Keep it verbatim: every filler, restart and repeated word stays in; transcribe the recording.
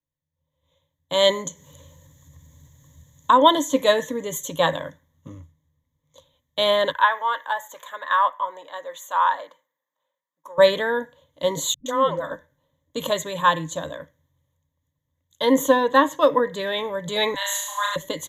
And I want us to go through this together. Mm. And I want us to come out on the other side greater and stronger because we had each other. And so that's what we're doing. We're doing this for the Fitz